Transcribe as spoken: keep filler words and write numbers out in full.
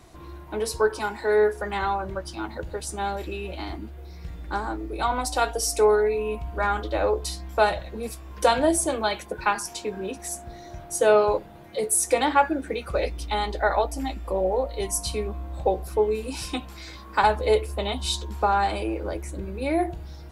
I'm just working on her for now and working on her personality, and um, we almost have the story rounded out, but we've done this in like the past two weeks, so it's gonna happen pretty quick, and our ultimate goal is to hopefully have it finished by like the new year.